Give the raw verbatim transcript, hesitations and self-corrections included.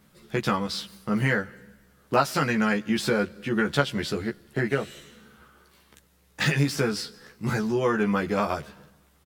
Hey, Thomas, I'm here. Last Sunday night, you said you were going to touch me, so here, here you go. And he says, my Lord and my God.